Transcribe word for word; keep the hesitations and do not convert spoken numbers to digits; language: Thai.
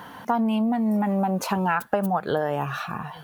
ตอนนี้มันมันมันชะงักไปหมดเลยอะค่ะ